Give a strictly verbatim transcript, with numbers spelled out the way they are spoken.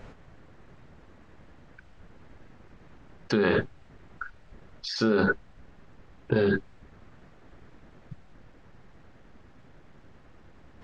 对，是，对。